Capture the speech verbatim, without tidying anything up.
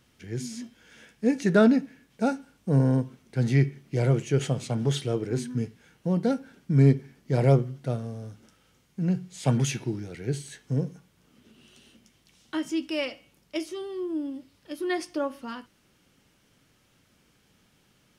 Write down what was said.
res. E chidane da tanji yarab cho sambu slab res me. O da me yarab da sambu shikuya res. Así que es un es una estrofa